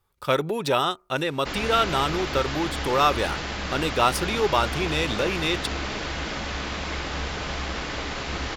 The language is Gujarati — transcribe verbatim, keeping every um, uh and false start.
ખરબૂજાં અને મતીરા નાનું તરબૂચ તોળાવ્યાં અને ગાંસડીઓ બાંધીને લઈને